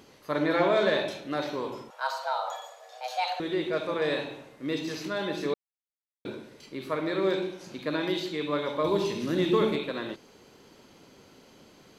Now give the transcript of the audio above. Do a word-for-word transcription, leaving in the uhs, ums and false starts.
формировали нашу основу. Людей, которые вместе с нами сегодня и формируют экономическое благополучие, но не только экономическое.